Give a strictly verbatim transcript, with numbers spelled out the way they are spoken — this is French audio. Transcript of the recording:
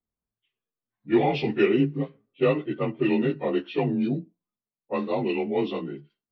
Durant son périple, Qian est emprisonné par les Xiongnu pendant de nombreuses années.